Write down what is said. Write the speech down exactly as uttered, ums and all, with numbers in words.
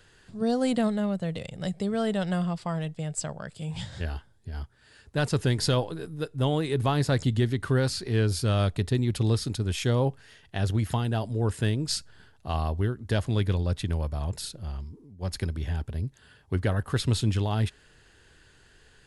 really don't know what they're doing. Like they really don't know how far in advance they're working. Yeah, yeah. That's the thing. So the, the only advice I could give you, Chris, is uh, continue to listen to the show as we find out more things. Uh, we're definitely going to let you know about um, what's going to be happening. We've got our Christmas in July